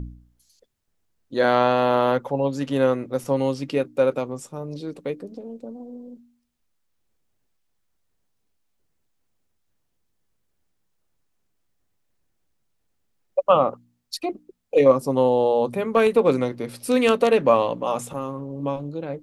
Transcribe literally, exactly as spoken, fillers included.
いやー、この時期なんだ、その時期やったら多分さんじゅうとかいくんじゃないかな。まあ、チケットはその、転売とかじゃなくて、普通に当たれば、まあさんまんぐらい。